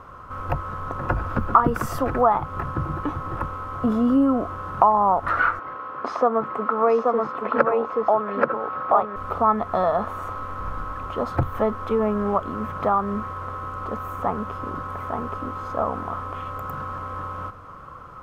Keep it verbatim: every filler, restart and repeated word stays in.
I swear, you are some of the greatest, some of the greatest on people on planet Earth. Just for doing what you've done. Just thank you, thank you so much.